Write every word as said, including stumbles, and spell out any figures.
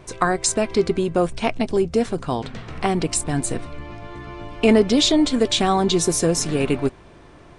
are expected to be both technically difficult and expensive. In addition to the challenges associated with